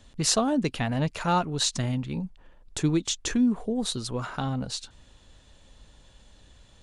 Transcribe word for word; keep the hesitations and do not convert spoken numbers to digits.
Beside the cannon a cart was standing, to which two horses were harnessed.